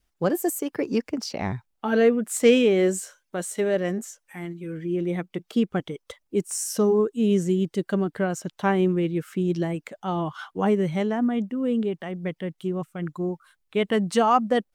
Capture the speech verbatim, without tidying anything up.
What is a secret you can share? All I would say is perseverance, and you really have to keep at it. It's so easy to come across a time where you feel like, oh, why the hell am I doing it? I better give up and go get a job that